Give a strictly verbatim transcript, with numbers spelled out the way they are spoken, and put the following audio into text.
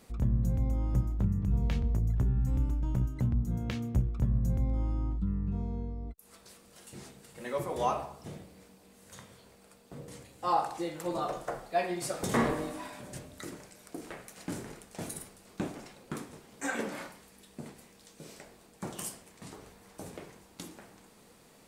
Can I go for a walk? Ah, uh, David, hold up. Gotta give you something to leave.